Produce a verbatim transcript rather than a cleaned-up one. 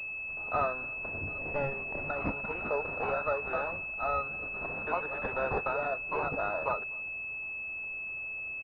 Um, and amazing people. Yeah, very yeah. Um, just if you do that, yeah, yeah.